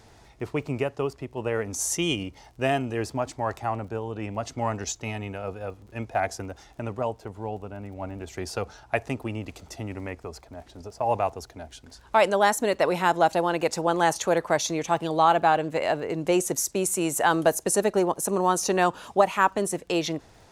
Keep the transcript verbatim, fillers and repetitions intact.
If we can get those people there and see, then there's much more accountability, much more understanding of, of impacts and the, and the relative role that any one industry. So I think we need to continue to make those connections. It's all about those connections. All right, in the last minute that we have left, I want to get to one last Twitter question. You're talking a lot about inv invasive species, um, but specifically someone wants to know what happens if Asian